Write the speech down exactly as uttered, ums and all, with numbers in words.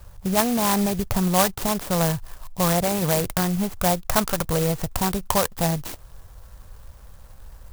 The young man may become Lord Chancellor, or at any rate earn his bread comfortably as a county court judge.